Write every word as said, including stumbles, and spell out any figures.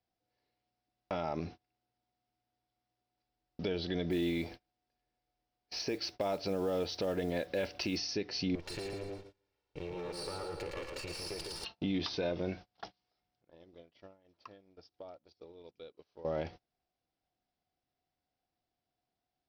Um, there's going to be six spots in a row starting at F T six U two. And we'll start with the F T six U seven. I'm going to try and tend the spot just a little bit before I